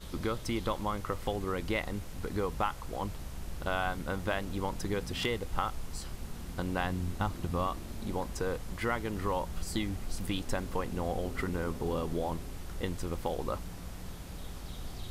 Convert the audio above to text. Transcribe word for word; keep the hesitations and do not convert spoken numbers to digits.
but go to your .minecraft folder again, but go back one, um, and then you want to go to shader packs, and then after that you want to drag and drop SUSE v ten point zero Ultra Nobler one into the folder.